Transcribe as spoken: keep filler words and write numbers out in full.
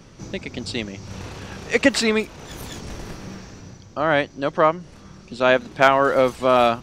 I think it can see me. It can see me! Alright, no problem. Because I have the power of uh,